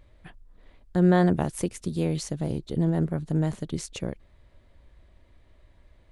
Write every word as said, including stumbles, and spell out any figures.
a man about sixty years of age and a member of the Methodist Church.